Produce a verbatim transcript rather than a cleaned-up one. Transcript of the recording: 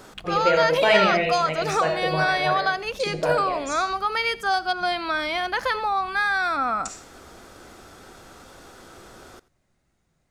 เออนะที่อยากกอดจะทำยังไงเวลาที่คิดถึงอ่ะมันก็ไม่ได้เจอกันเลยไหมอ่ะได้แค่มองหน้า